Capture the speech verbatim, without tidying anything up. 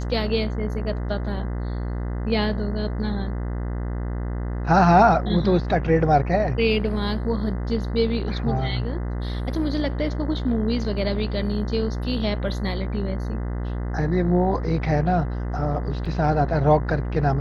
के आगे ऐसे ऐसे करता था, याद होगा अपना हाथ। हाँ हाँ, वो तो हाँ, उसका ट्रेडमार्क है। ट्रेडमार्क वो हर जिस पे भी उसमें हाँ। जाएगा। अच्छा मुझे लगता है इसको कुछ मूवीज वगैरह भी करनी चाहिए, उसकी है पर्सनालिटी वैसी। अरे वो एक है ना, अ, उसके साथ आता है रॉक करके नाम